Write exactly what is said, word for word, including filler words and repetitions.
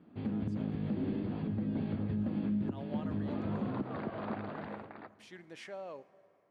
And I'll want to read the book. I'm shooting the show.